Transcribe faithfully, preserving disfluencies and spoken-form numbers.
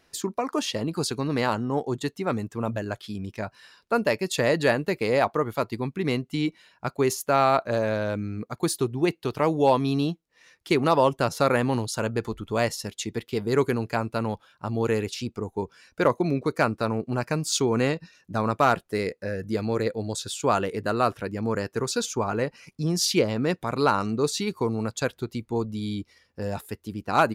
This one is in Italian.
sul palcoscenico secondo me hanno oggettivamente una bella chimica, tant'è che c'è gente che ha proprio fatto i complimenti a questa ehm, a questo duetto tra uomini che una volta a Sanremo non sarebbe potuto esserci, perché è vero che non cantano amore reciproco, però comunque cantano una canzone da una parte eh, di amore omosessuale e dall'altra di amore eterosessuale, insieme, parlandosi con un certo tipo di eh, affettività, di